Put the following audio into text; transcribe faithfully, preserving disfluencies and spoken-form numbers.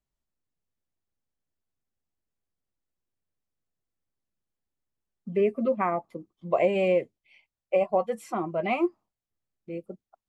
Beco do Rato. É, é roda de samba, né? Beco.